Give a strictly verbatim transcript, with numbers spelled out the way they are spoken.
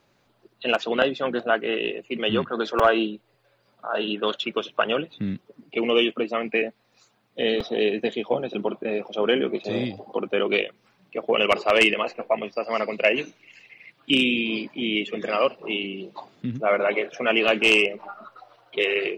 en la segunda división, que es la que firme mm. yo, creo que solo hay, hay dos chicos españoles, mm. que uno de ellos precisamente es, es de Gijón, es el portero, José Aurelio, que es sí. el portero que, que juega en el Barça B y demás, que jugamos esta semana contra ellos, y, y su entrenador. Y mm. la verdad que es una liga que, que